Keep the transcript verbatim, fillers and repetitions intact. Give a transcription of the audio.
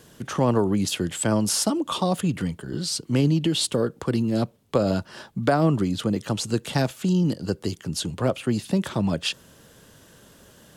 Toronto research found some coffee drinkers may need to start putting up uh, boundaries when it comes to the caffeine that they consume. Perhaps rethink how much